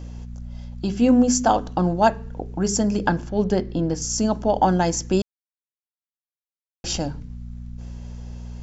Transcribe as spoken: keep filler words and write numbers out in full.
If you missed out on what recently unfolded in the Singapore online space,